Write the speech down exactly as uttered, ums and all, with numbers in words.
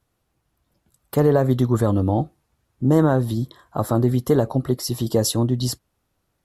Quel est l'avis du Gouvernement ? Même avis, afin d'éviter la complexification du dispositif.